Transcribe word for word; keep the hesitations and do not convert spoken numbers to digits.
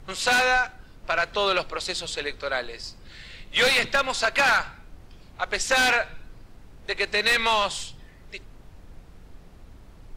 usada para todos los procesos electorales. Y hoy estamos acá, a pesar de que tenemos